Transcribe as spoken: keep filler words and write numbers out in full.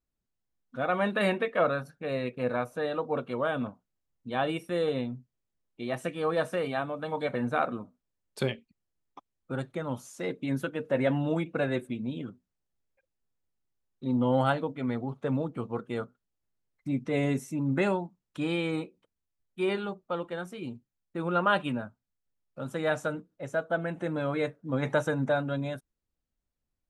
Claramente hay gente que habrá que querrá hacerlo porque, bueno, ya dice que ya sé qué voy a hacer, ya no tengo que pensarlo. Sí. Pero es que no sé, pienso que estaría muy predefinido y no es algo que me guste mucho porque si te si veo qué, qué es lo para lo que nací, según la máquina, entonces ya san- exactamente me voy a, me voy a estar centrando en eso.